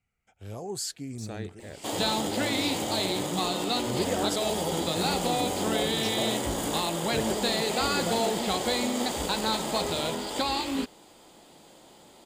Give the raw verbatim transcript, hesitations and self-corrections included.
Rausgehen. Sei down tree, I eat my lunch, I go to the laboratory. On Wednesdays I go shopping and have buttered scones.